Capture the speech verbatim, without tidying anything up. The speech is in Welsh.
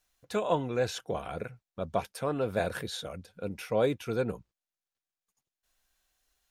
Faint o onglau sgwâr mae baton y ferch isod yn troi trwyddyn nhw?